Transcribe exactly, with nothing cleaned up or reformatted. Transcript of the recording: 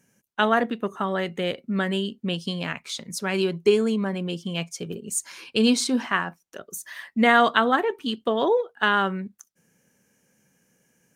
A lot of people call it the money-making actions, right? Your daily money-making activities. And you should have those. Now, a lot of people, um,